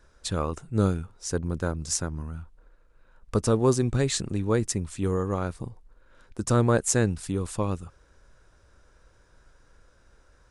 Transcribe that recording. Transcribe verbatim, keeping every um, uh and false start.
"Child, no," said Madame de Saint-Méran. "But I was impatiently waiting for your arrival, that I might send for your father."